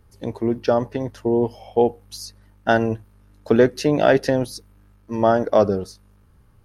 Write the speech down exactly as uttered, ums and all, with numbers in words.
include jumping through hoops and collecting items, among others.